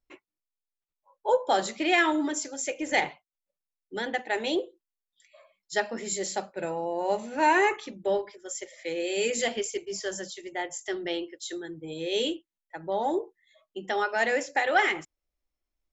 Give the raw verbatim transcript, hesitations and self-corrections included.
Ou pode criar uma se você quiser. Manda para mim. Já corrigi sua prova, que bom que você fez. Já recebi suas atividades também que eu te mandei, tá bom? Então agora eu espero essa.